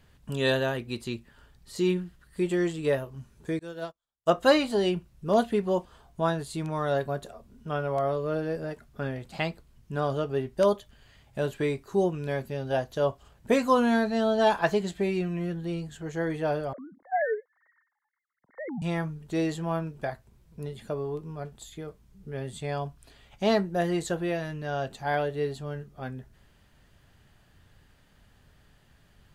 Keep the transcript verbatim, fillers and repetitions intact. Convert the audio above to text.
Yeah, that you can see sea creatures. Yeah, pretty good. But basically, most people want to see more like what's underwater, like under a tank. No, somebody built. It was pretty cool and everything like that. So pretty cool and everything like that. I think it's pretty new things for sure. You saw him did this one back a couple of months ago on the channel, and basically Sophia and uh, Tyler did this one on